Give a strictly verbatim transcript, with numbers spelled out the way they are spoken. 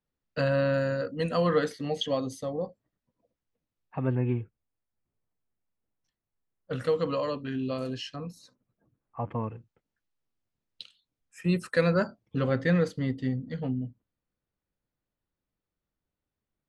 آه مين أول رئيس لمصر بعد الثورة؟ محمد نجيب. الكوكب الأقرب لل- للشمس. عطارد. في في كندا لغتين رسميتين، إيه هما؟